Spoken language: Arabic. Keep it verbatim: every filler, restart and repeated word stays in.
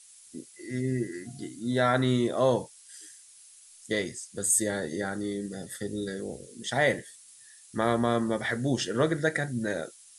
آآ ج يعني آه، جايز، بس يع يعني ما في ال مش عارف، ما ما ما باحبوش، الراجل ده كان